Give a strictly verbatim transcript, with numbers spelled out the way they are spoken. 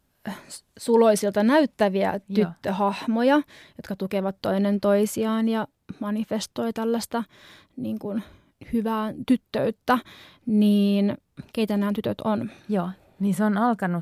suloisilta näyttäviä tyttöhahmoja, Joo. jotka tukevat toinen toisiaan ja manifestoi tällaista niin kuin hyvää tyttöyttä, niin keitä nämä tytöt on? Joo, niin se on alkanut